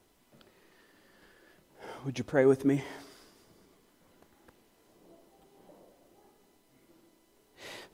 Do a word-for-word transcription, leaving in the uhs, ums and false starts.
Would you pray with me?